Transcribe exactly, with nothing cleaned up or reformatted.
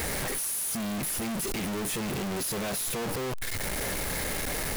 I see things in motion in Sevastopol.